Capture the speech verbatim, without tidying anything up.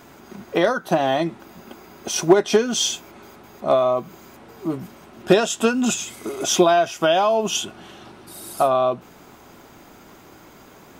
air tank, switches, uh, pistons slash valves, uh,